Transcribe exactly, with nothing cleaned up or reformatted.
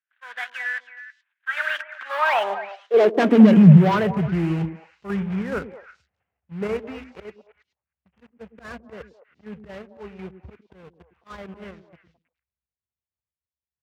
so that you're really exploring, you know, something that you've wanted to do for years. Maybe it's just the fact that you're thankful you've put the, the time in to